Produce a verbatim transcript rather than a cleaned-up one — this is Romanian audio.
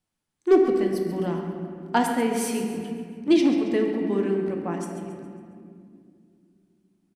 Nu putem zbura, asta e sigur, nici nu putem coborî în prăpastie.